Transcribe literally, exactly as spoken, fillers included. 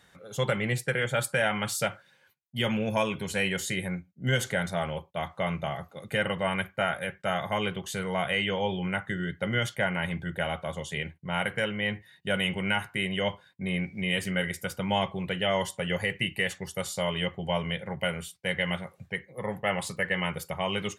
sote-ministeriössä, S T M:ssä, ja muu hallitus ei ole siihen myöskään saanut ottaa kantaa. Kerrotaan, että, että hallituksella ei ole ollut näkyvyyttä myöskään näihin pykälätasoisiin määritelmiin. Ja niin kuin nähtiin jo, niin, niin esimerkiksi tästä maakuntajaosta jo heti keskustassa oli joku valmi rupeamassa tekemään, te, rupeamassa tekemään tästä hallitus,